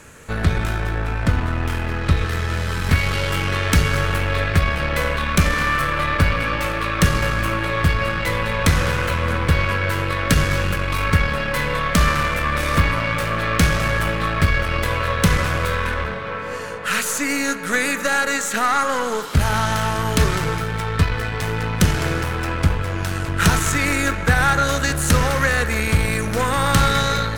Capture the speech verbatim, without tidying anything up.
I see a grave that is hollow of power. I see a battle that's already won.